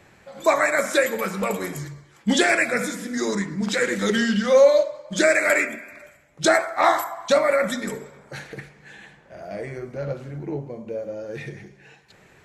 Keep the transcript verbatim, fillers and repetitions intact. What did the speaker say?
Bakaina seko mazimbabwenzi. Muchaereka system yori, muchaereka ridi yo, muchaereka ridi. Jab ah, jaba ratinyo. Ai, ndara zviri kuropa mdara.